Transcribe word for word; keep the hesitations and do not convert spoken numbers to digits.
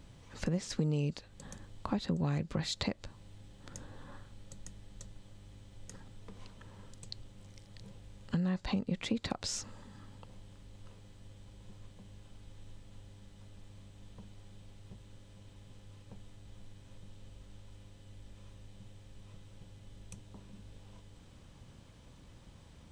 For this we need quite a wide brush tip. And now paint your treetops.